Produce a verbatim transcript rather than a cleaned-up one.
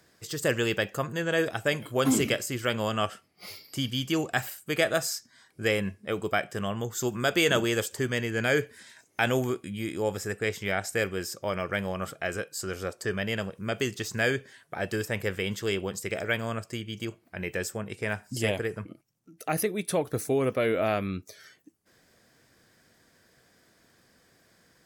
It's just a really big company now. I think once he gets his Ring of Honor T V deal, if we get this, then it'll go back to normal. So maybe in a way there's too many of them now. I know you obviously the question you asked there was on oh, a Ring of Honor, is it? So there's a too many, and I'm like, maybe just now, but I do think eventually he wants to get a Ring of Honor T V deal, and he does want to kind of separate yeah. them. I think we talked before about um,